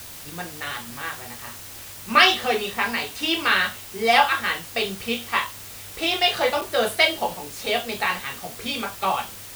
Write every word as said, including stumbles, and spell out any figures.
นี่มันนานมากเลยนะคะไม่เคยมีครั้งไหนที่มาแล้วอาหารเป็นพิษค่ะพี่ไม่เคยต้องเจอเส้นผมของเชฟในจานอาหารของพี่มาก่อน